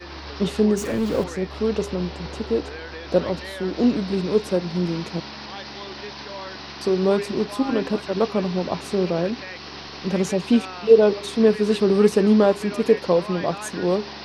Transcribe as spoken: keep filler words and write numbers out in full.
Ich finde es eigentlich auch sehr cool, dass man mit dem Ticket dann auch zu unüblichen Uhrzeiten hingehen kann. So um neunzehn Uhr zu und dann kannst du halt locker noch mal um achtzehn Uhr rein und dann ist halt viel, viel jeder viel mehr für sich, weil du würdest ja niemals 'n Ticket kaufen um achtzehn Uhr.